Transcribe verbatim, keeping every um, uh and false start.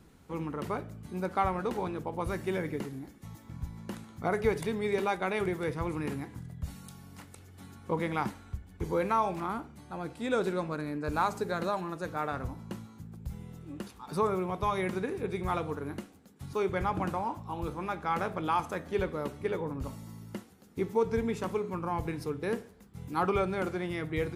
Open பண்ணுறப்ப இந்த காடை மட்டும் கொஞ்சம் பப்பாஸாக கீழே இறக்கி வச்சுருங்க. இறக்கி வச்சுட்டு மீதி எல்லா காடையும் இப்படி போய் ஷஃபிள் பண்ணிடுங்க. ஓகேங்களா? இப்போ என்ன ஆகும்னா நம்ம கீழே வச்சுருக்கோம் பாருங்கள், இந்த லாஸ்ட்டு கார்டு தான் அவங்க நினச்ச கார்டாக இருக்கும். ஸோ இப்படி மொத்தமாக எடுத்துகிட்டு எடுத்துக்கு மேலே போட்டுருங்க. ஸோ இப்போ என்ன பண்ணிட்டோம், அவங்க சொன்ன கார்டை இப்போ லாஸ்ட்டாக கீழே கீழே கொண்டு வந்துட்டோம். இப்போது திரும்பி ஷஃபிள் பண்ணுறோம் அப்படின்னு சொல்லிட்டு நடுவில் இருந்து எடுத்து நீங்கள் இப்படி எடுத்து